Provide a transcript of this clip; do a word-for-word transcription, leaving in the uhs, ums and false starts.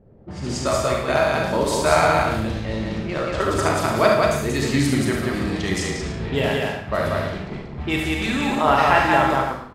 and stuff like that, most that, and, and you know, turtles have some wet wets. They just use them differently than J C. Yeah, yeah. Right, right. If you uh, had the opportunity